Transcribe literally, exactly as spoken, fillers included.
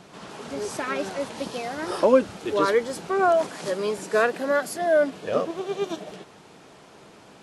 the size of Bagheera. Oh, it, it Water just... just broke. That means it's got to come out soon. Yep.